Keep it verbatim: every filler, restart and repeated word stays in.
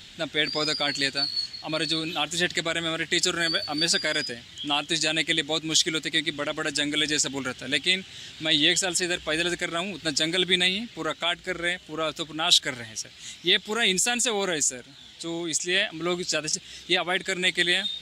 ना पेड़ पौधा काट लिया था। हमारे जो नॉर्थ ईस्ट के बारे में हमारे टीचरों ने हमेशा कह रहे थे नॉर्थ ईस्ट जाने के लिए बहुत मुश्किल होती है क्योंकि बड़ा बड़ा जंगल है जैसा बोल रहा था। लेकिन मैं एक साल से इधर पैदल कर रहा हूँ, उतना जंगल भी नहीं है, पूरा काट कर रहे हैं, पूरा तो नाश कर रहे हैं सर। ये पूरा इंसान से हो रहा है सर, तो इसलिए हम लोग ज़्यादा से ये अवॉइड करने के लिए